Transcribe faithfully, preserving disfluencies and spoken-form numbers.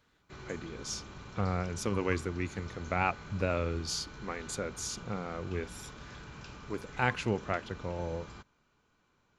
ideas. Uh, and some of the ways that we can combat those mindsets uh, with with actual practical